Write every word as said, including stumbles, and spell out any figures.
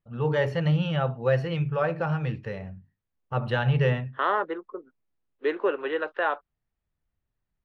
लोग ऐसे नहीं हैं, अब वैसे एम्प्लॉय कहाँ मिलते हैं, आप जान ही रहे हैं। हाँ बिल्कुल। बिल्कुल मुझे लगता है आप